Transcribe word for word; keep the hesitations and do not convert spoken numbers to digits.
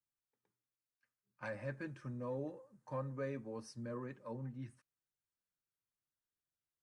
I happen to know Conway was married only